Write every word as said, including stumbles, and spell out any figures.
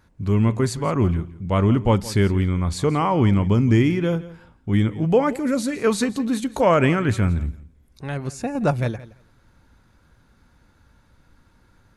Durma com esse barulho. O barulho pode ser o hino nacional, o hino à bandeira. O, hino... o bom é que eu já sei, eu sei tudo isso de cor, hein, Alexandre? É, você é da velha.